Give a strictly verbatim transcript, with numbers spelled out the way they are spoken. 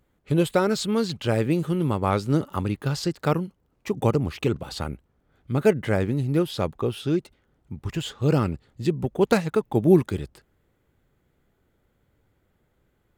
ہنٛدوستانس منٛز ڈرائیونگ ہنٛد موازنہٕ امریکہس سۭتۍ کرُن چُھ گوڈٕ مشکل باسان، مگر ڈرائیونگ ہٕنٛدیو سبقو سۭتۍ بہٕ چھس حٲران ز بہٕ کوتاہ ہیکہٕ قبول کٔرتھ۔